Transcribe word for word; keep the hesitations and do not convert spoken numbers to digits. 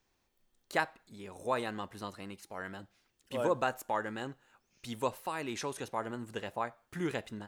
Cap, il est royalement plus entraîné que Spider-Man. Puis ouais. il va battre Spider-Man, puis il va faire les choses que Spider-Man voudrait faire plus rapidement.